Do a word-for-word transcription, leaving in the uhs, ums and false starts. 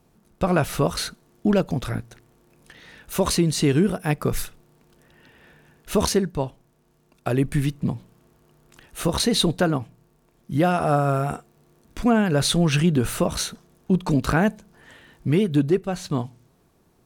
par la force ou la contrainte. Forcer une serrure, un coffre. Forcer le pas, aller plus vitement. Forcer son talent. Il y a euh, point la songerie de force ou de contrainte, mais de dépassement.